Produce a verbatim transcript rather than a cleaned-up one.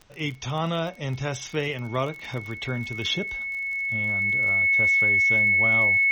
Etana and Tesfaye and Ruddock have returned to the ship, and uh, Tesfaye is saying, wow,